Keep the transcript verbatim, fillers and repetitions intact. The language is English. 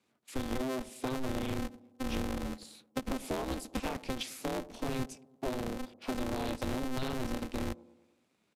for your feminine jewels. The Performance Package four point oh has arrived, and oh man is it again.